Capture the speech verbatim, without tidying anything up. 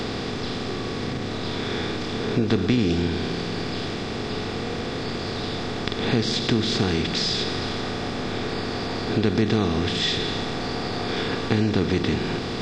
The being has two sides, the without and the within.